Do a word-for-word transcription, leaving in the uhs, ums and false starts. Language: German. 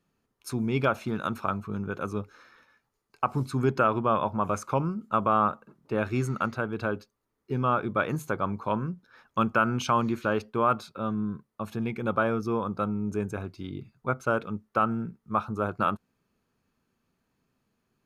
zu mega vielen Anfragen führen wird. Also ab und zu wird darüber auch mal was kommen, aber der Riesenanteil wird halt immer über Instagram kommen und dann schauen die vielleicht dort ähm, auf den Link in der Bio so und dann sehen sie halt die Website und dann machen sie halt eine Anfrage.